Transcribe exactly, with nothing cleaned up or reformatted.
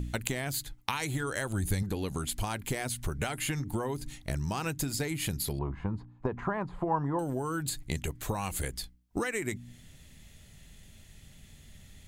Podcast, I Hear Everything delivers podcast production, growth, and monetization solutions that transform your words into profit. Ready to